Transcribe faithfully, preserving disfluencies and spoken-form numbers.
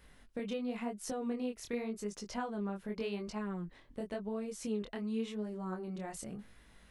Virginia had so many experiences to tell them of her day in town that the boys seemed unusually long in dressing.